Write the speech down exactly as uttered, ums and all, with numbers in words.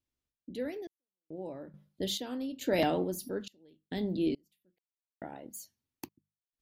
During the Civil War, the Shawnee Trail was virtually unused for cover drives.